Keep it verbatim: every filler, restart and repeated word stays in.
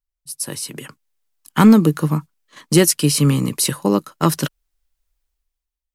о себе. Анна Быкова, детский и семейный психолог, автор